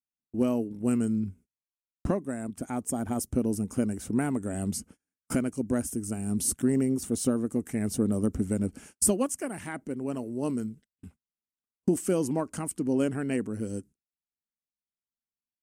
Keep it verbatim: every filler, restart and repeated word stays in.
Well Women program to outside hospitals and clinics for mammograms, clinical breast exams, screenings for cervical cancer, and other preventive. So what's going to happen when a woman who feels more comfortable in her neighborhood